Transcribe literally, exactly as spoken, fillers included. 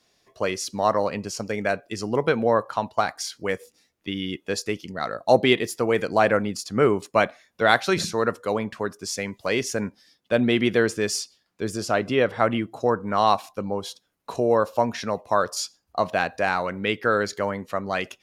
marketplace model into something that is a little bit more complex with the the staking router, albeit it's the way that Lido needs to move, but they're actually sort of going towards the same place. And then maybe there's this there's this idea of how do you cordon off the most core functional parts of that DAO, and Maker is going from like